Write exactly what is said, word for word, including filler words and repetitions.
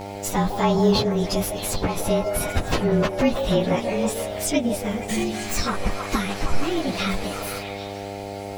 stuff. I usually just express it through birthday letters. It's really the top five reading habits.